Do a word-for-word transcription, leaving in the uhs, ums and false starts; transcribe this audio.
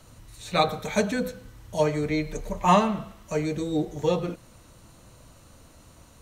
Salatul Tahajjud, or you read the Quran, or you do verbal